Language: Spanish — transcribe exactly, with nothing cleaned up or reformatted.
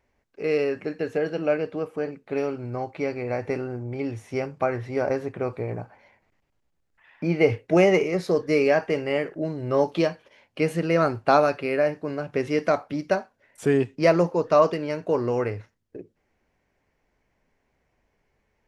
Eh, el tercer celular que tuve fue el, creo, el Nokia, que era del mil cien, parecido a ese creo que era. Y después de eso llegué a tener un Nokia que se levantaba, que era con una especie de tapita Sí. y a los costados tenían colores.